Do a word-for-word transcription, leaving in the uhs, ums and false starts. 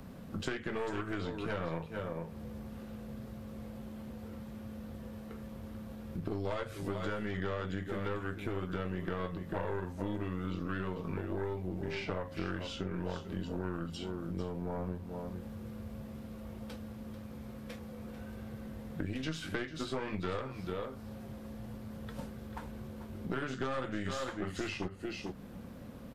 for taking over his account the life of a demigod. You can never kill a demigod. The power of voodoo is real, and the world will be shocked very soon. Mark these words. No, mommy. Did he just fake his own death? There's gotta be official, official.